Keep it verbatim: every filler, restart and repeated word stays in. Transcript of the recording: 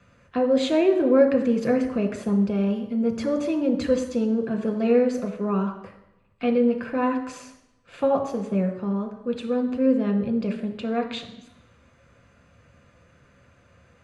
I will show you the work of these earthquakes someday, in the tilting and twisting of the layers of rock, and in the cracks, faults as they are called, which run through them in different directions.